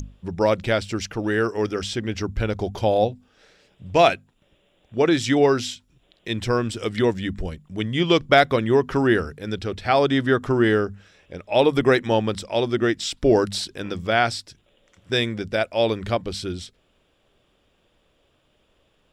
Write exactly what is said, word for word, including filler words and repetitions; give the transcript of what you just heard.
of a broadcaster's career or their signature pinnacle call. But what is yours in terms of your viewpoint? When you look back on your career and the totality of your career and all of the great moments, all of the great sports, and the vast thing that that all encompasses,